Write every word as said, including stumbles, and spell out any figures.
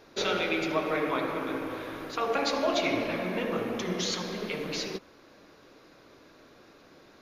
Certainly need to upgrade my equipment. So thanks for watching, and remember, do something every single